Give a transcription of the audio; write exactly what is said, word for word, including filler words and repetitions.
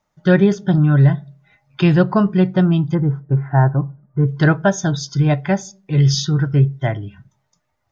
El territorio española quedó completamente despejado de tropas austriacas el sur de Italia.